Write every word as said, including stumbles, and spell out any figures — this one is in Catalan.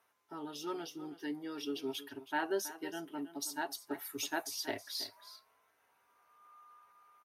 A les zones muntanyoses o escarpades eren reemplaçats per fossats secs.